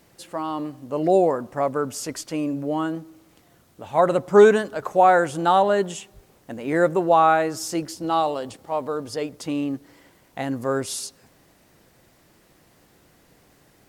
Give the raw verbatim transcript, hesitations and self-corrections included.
From the Lord, Proverbs sixteen one. The heart of the prudent acquires knowledge, and the ear of the wise seeks knowledge, Proverbs eighteen and verse